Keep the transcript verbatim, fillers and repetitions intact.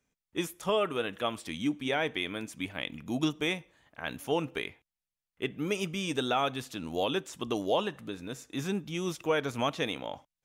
is third when it comes to U P I payments behind Google Pay and PhonePe. It may be the largest in wallets, but the wallet business isn't used quite as much anymore.